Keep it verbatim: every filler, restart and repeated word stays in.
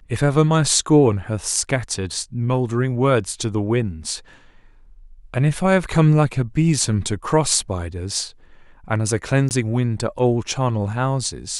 If ever my scorn hath scattered mouldering words to the winds, and if I have come like a besom to cross spiders, and as a cleansing wind to old charnel houses,